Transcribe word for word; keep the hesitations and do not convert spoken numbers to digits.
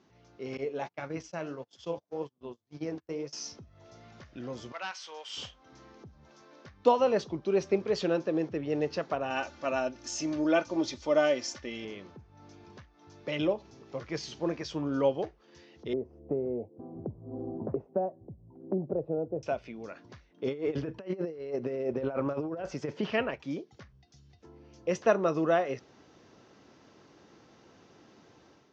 eh, la cabeza, los ojos, los dientes, los brazos. Toda la escultura está impresionantemente bien hecha para, para simular como si fuera este pelo, porque se supone que es un lobo. Este, está impresionante esta figura. Eh, el detalle de, de, de la armadura, si se fijan aquí, esta armadura es